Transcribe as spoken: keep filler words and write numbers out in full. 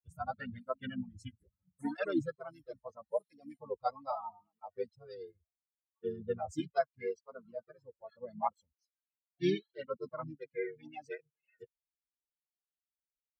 están atendiendo aquí en el municipio. Primero hice el trámite del pasaporte, ya me colocaron la, la fecha de, de, de la cita, que es para el día tres o cuatro de marzo. Y el otro trámite que vine a hacer